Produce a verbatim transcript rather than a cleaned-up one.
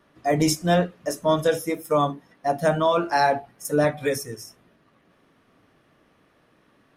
Additional sponsorship from Ethanol at select races.